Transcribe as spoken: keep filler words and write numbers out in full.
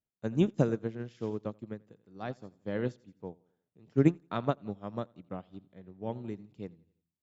A new television show documented the lives of various people, including Ahmad Mohamed Ibrahim and Wong Lin Ken.